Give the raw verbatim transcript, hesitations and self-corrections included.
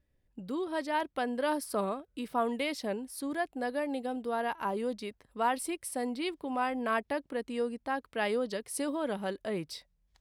दू हजार पन्द्रह सँ ई फाउंडेशन सूरत नगर निगम द्वारा आयोजित वार्षिक संजीव कुमार नाटक प्रतियोगिताक प्रायोजक सेहो रहल अछि।